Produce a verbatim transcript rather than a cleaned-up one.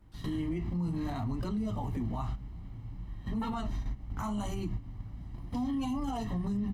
ชีวิตมึงอ่ะมึงก็เลือกเอาสิวะมึงจะมาอะไรต้องแง้งอะไรของมึง